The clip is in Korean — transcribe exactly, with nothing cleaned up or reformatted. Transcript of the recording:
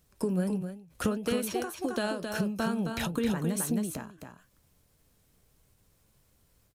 꿈은, 꿈은 그런데, 그런데 생각보다, 생각보다 금방 벽을, 벽을 만났습니다. 만났습니다.